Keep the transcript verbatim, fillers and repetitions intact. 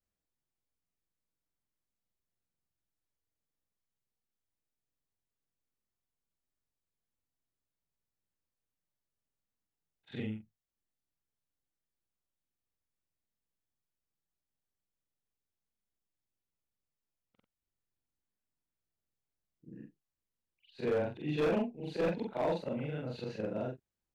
Sim. Certo. E gera um, um certo caos também, né, na sociedade.